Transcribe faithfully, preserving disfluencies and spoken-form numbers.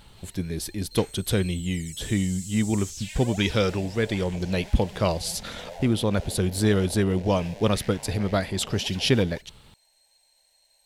in this is Doctor Tony Yude, who you will have probably heard already on the Nate podcasts. He was on episode zero zero one when I spoke to him about his Christian Schiller lecture.